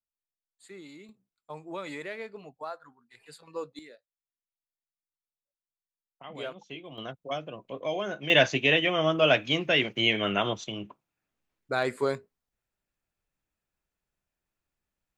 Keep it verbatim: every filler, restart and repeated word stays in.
Sí, aunque, bueno, yo diría que como cuatro, porque es que son dos días. Ah, bueno, Digamos, sí, como unas cuatro. O, o bueno, mira, si quieres yo me mando a la quinta y, y mandamos cinco. ahí fue.